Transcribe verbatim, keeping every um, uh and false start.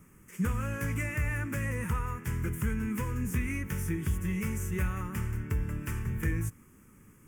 Noll GmbH wird fünfundsiebzig dies Jahr.